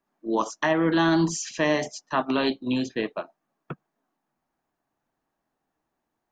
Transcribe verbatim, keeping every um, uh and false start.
was Ireland's first tabloid newspaper.